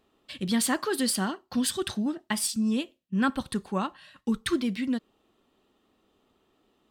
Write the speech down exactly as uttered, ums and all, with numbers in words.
Eh bien, c'est à cause de ça qu'on se retrouve à signer n'importe quoi au tout début de notre